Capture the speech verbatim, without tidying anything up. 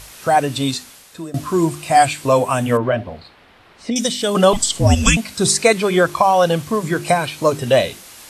strategies to improve cash flow on your rentals. See the show notes for a link to schedule your call and improve your cash flow today.